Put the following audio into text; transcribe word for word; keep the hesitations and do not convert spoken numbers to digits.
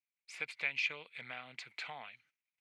substantial amount of time.